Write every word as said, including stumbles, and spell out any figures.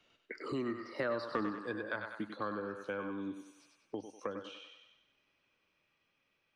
He hails from an Afrikaner family of French.